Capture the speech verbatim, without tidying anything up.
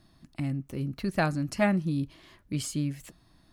And in two thousand ten, he received